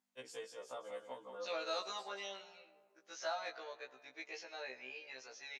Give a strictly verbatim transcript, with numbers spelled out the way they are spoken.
Sí, sí, sí, ¿sabes? En el fondo. Sobre todo tú no ponían, tú sabes, como que tu típica escena de niños, así de